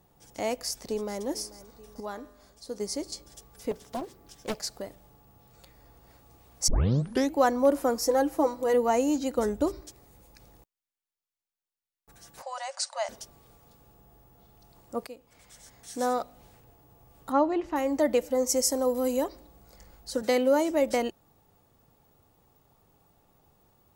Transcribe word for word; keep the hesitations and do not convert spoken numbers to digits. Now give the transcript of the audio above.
x three minus one. So this is fifteen x square. Take one more functional form where y is equal to four x square. Okay. Now how we'll find the differentiation over here? So del y by del